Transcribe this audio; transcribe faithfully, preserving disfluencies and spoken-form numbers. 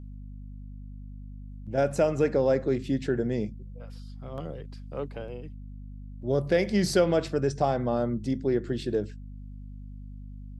That sounds like a likely future to me. Yes. All right. Okay. Well, thank you so much for this time. I'm deeply appreciative.